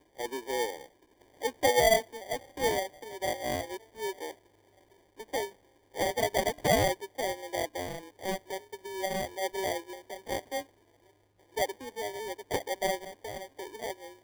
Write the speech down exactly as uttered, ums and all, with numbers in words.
è disegno. Esperienza, experience that uh, is useful because uh, the director determined that um, it's supposed to be uh, nebulizing synthesis, that the people in the fact that there's insurance that you have